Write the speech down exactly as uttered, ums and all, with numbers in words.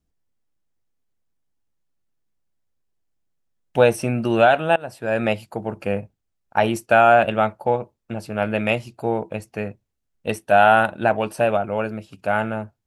Pues sin dudarla, la Ciudad de México, porque ahí está el Banco Nacional de México, este, está la Bolsa de Valores mexicana,